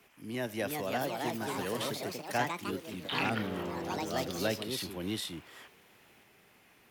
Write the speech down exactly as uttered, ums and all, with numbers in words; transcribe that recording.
Μια διαφορά και να χρεώσετε κάτι ότι αν ο Ανδρουλάκης συμφωνήσει